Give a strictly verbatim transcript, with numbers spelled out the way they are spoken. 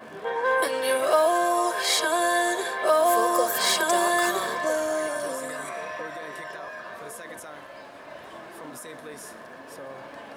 We're getting kicked out for the second time from the same place. So